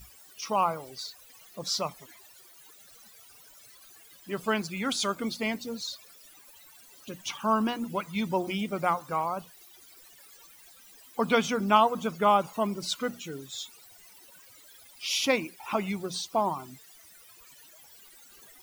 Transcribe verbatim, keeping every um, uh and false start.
trials of suffering. Dear friends, do your circumstances determine what you believe about God? Or does your knowledge of God from the Scriptures shape how you respond